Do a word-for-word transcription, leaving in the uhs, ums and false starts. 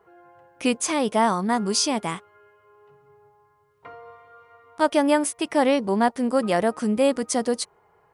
그 차이가 어마무시하다. 허경영 스티커를 몸 아픈 곳 여러 군데에 붙여도